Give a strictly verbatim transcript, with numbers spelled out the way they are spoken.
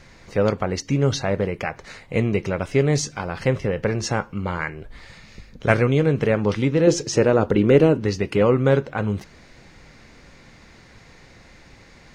El negociador palestino Saeb Erekat, en declaraciones a la agencia de prensa Ma'an. La reunión entre ambos líderes será la primera desde que Olmert anunció